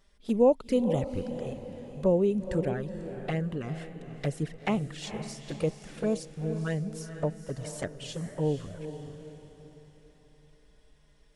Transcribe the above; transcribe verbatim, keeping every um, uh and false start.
He walked in rapidly, bowing to right and left as if anxious to get the first moments of the reception over.